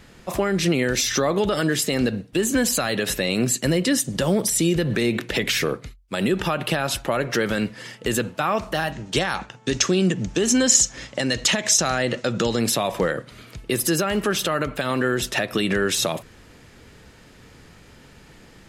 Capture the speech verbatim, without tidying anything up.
Software engineers struggle to understand the business side of things, and they just don't see the big picture. My new podcast, Product Driven, is about that gap between business and the tech side of building software. It's designed for startup founders, tech leaders, software